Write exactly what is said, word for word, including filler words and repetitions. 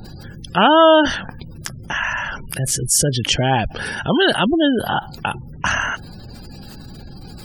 Uh, that's it's such a trap. I'm gonna, I'm gonna, uh, uh,